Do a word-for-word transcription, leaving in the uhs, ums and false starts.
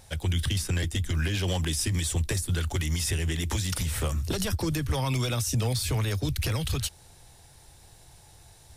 La conductrice n'a été que légèrement blessée, mais son test d'alcoolémie s'est révélé positif. La DIRCO déplore un nouvel incident sur les routes qu'elle entretient.